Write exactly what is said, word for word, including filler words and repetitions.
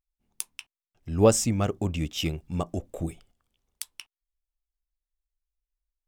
Lwasi mar odiochieng' ma okwe.